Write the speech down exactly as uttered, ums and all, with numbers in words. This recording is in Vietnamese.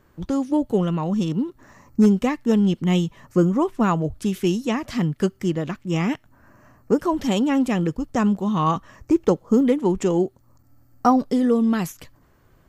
đầu tư vô cùng là mạo hiểm, nhưng các doanh nghiệp này vẫn rót vào một chi phí giá thành cực kỳ là đắt giá. Vẫn không thể ngăn chặn được quyết tâm của họ tiếp tục hướng đến vũ trụ. Ông Elon Musk